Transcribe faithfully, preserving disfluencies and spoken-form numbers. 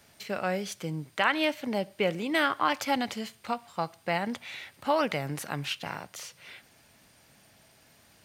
für euch den Daniel von der Berliner Alternative Pop-Rock-Band Pole Dance am Start.